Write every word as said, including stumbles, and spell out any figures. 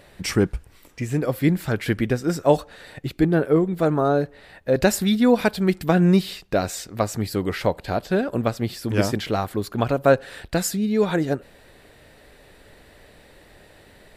Trip. Die sind auf jeden Fall trippy. Das ist auch, ich bin dann irgendwann mal, äh, das Video hatte mich, war nicht das, was mich so geschockt hatte und was mich so ein ja. bisschen schlaflos gemacht hat, weil das Video hatte ich an